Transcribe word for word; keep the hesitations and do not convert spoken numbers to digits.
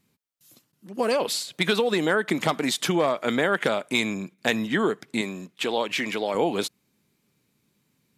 what else? Because all the American companies tour America in and Europe in July, June, July, August.